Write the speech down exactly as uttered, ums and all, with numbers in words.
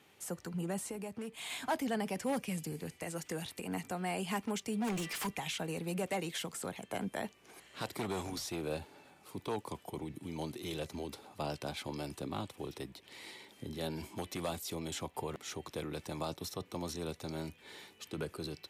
szoktuk mi beszélgetni. Attila, neked hol kezdődött ez a történet, amely hát most így mindig futással ér véget, elég sokszor hetente? Hát kb. húsz éve futok, akkor úgy, úgymond életmódváltáson mentem át, volt egy, egy ilyen motivációm, és akkor sok területen változtattam az életemen, és többek között